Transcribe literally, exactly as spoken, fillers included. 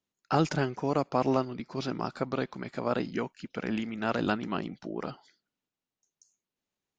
Altre ancora parlano di cose macabre come cavare gli occhi per eliminare l'anima impura.